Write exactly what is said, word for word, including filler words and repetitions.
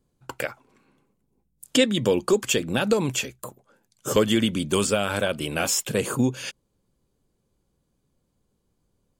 Keby bol kopček na domčeku, chodili by do záhrady na strechu